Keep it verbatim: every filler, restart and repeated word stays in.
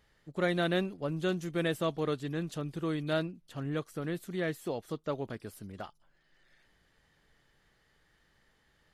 우크라이나는 원전 주변에서 벌어지는 전투로 인한 전력선을 수리할 수 없었다고 밝혔습니다.